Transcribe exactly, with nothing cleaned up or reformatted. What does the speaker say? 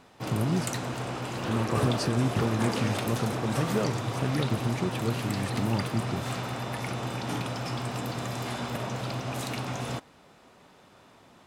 un disque. On a encore plein de séries pour les mecs qui justement comme comme Fight Girls, Fight Girls de Poncho, tu vois, qui est justement un truc. Euh...